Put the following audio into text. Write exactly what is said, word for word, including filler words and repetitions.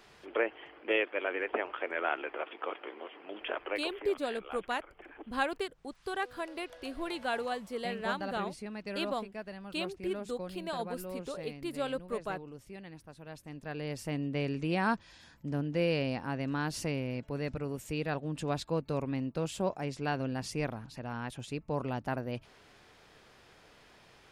কেম্পটি জলপ্রপাত ভারতের উত্তরাখণ্ডের তেহরি গাড়োয়াল জেলার রামগাঁও এবং কেম্পটির দক্ষিণে অবস্থিত একটি জলপ্রপাত। En estas horas centrales del día, donde además se eh, puede producir algún chubasco tormentoso aislado en la sierra. Será, eso sí, por la tarde.